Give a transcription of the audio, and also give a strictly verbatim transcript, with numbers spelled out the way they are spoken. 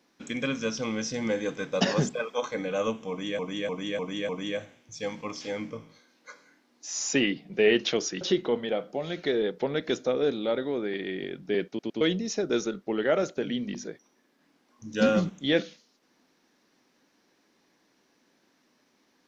Pinterest de hace un mes y medio te tatuaste algo generado por I A, por I A, por I A, por I A, por I A, cien por ciento. Sí, de hecho sí. Chico, mira, ponle que, ponle que está del largo de, de tu, tu- tu índice, desde el pulgar hasta el índice. Ya, Y el,